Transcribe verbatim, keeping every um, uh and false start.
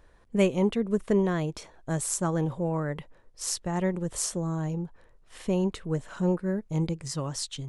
They entered with the night, a sullen horde, spattered with slime, faint with hunger and exhaustion.